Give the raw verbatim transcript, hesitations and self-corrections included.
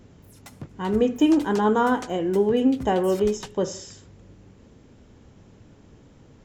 I'm meeting Anaya at Lewin Terrace first